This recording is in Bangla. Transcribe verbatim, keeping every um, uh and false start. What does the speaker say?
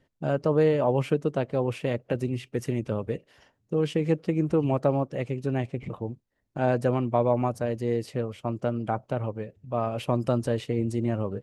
আহ, তবে অবশ্যই তো তাকে অবশ্যই একটা জিনিস বেছে নিতে হবে। তো সেক্ষেত্রে কিন্তু মতামত এক একজন এক এক রকম। আহ, যেমন বাবা মা চায় যে সে সন্তান ডাক্তার হবে, বা সন্তান চায় সে ইঞ্জিনিয়ার হবে।